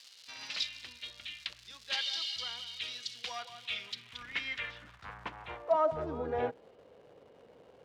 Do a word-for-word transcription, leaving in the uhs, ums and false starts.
You got to practice what you preach.